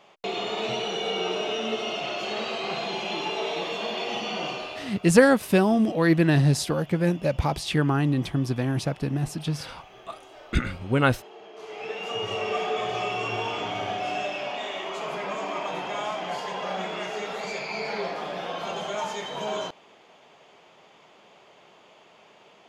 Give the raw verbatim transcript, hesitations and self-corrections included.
Is there a film or even a historic event that pops to your mind in terms of intercepted messages? When I... Th-